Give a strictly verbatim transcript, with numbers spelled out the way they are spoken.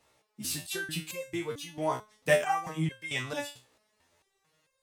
He said, church, you can't be what you want, that I want you to be, unless